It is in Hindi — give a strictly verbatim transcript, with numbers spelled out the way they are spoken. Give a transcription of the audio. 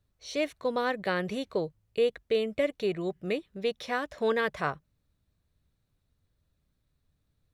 शिवकुमार गांधी को, एक पेंटर के रूप में विख्यात होना था